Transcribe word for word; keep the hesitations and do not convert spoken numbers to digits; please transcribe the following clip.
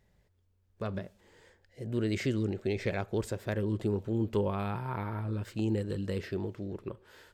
Vabbè, dura dieci turni, quindi c'è la corsa a fare l'ultimo punto a, alla fine del decimo turno.